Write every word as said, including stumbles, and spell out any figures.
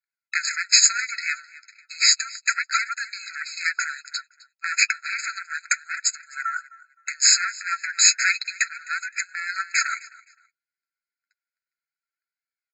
As if it decided him, he stooped to recover the needle he had dropped, marched away from the room towards the water, and soon wandered straight into another Jumalan tribe.